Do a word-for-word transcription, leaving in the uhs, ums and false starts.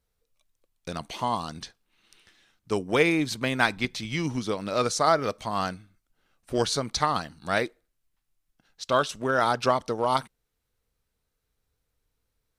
in a pond, the waves may not get to you who's on the other side of the pond for some time, right? Starts where I dropped the rock